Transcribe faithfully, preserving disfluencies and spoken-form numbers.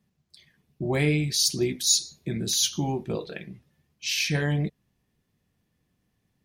Wei sleeps in the school building, sharing